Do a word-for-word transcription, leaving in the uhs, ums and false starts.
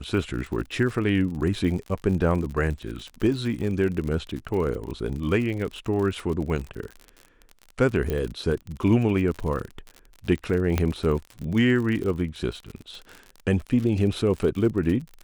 sisters were cheerfully racing up and down the branches, busy in their domestic toils and laying up stores for the winter. Featherhead sat gloomily apart, declaring himself weary of existence, and feeling himself at liberty